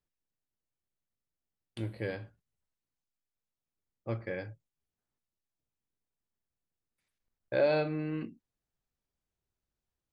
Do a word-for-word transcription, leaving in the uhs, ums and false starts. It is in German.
Okay, okay. Ähm,